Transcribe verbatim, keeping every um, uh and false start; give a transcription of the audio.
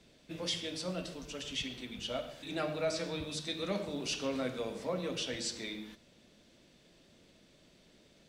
Poświęcone twórczości Sienkiewicza, inauguracja Wojewódzkiego Roku Szkolnego w Woli Okrzejskiej.